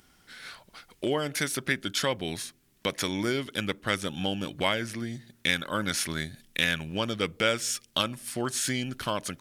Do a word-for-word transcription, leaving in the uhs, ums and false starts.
or anticipate the troubles, but to live in the present moment wisely and earnestly. And one of the best unforeseen consequences